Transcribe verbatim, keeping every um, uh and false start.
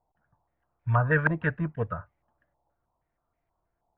Μα δε βρήκε τίποτα.